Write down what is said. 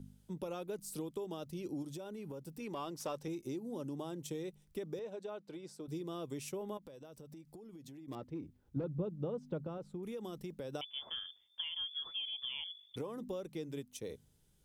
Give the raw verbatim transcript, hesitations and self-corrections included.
પરંપરાગત સ્રોતોમાંથી ઊર્જાની વધતી માંગ સાથે એવું અનુમાન છે કે બે હજાર ત્રીસ સુધીમાં વિશ્વમાં પેદા થતી કુલ વીજળીમાંથી લગભગ દસ ટકા સૂર્યમાંથી પેદા રણ પર કેન્દ્રિત છે.